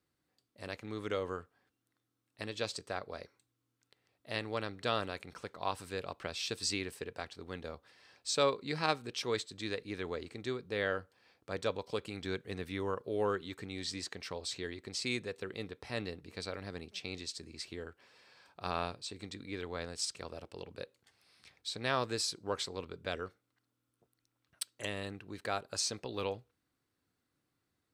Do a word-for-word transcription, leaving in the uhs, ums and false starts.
and I can move it over and adjust it that way. And when I'm done, I can click off of it. I'll press Shift Z to fit it back to the window. So you have the choice to do that either way. You can do it there by double clicking, do it in the viewer, or you can use these controls here. You can see that they're independent because I don't have any changes to these here. Uh, so you can do either way. Let's scale that up a little bit. So now this works a little bit better. And we've got a simple little